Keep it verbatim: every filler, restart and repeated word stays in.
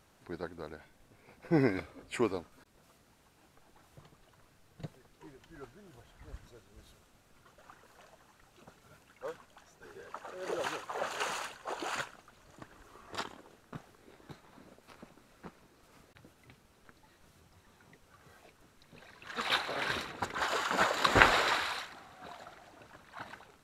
и так далее. Что там?